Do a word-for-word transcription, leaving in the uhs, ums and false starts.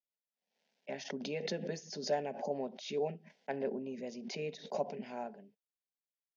Er studierte bis zu seiner Promotion an der Universität Kopenhagen.